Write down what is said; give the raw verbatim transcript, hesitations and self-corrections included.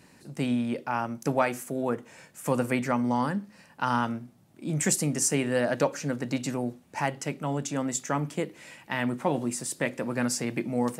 the, um, the way forward for the V-Drum line. Um, Interesting to see the adoption of the digital pad technology on this drum kit, and we probably suspect that we're going to see a bit more of that